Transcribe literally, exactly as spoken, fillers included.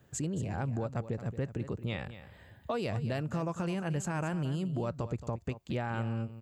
sini ya buat update-update berikutnya. Oh ya, dan kalau kalian ada saran nih buat topik-topik yang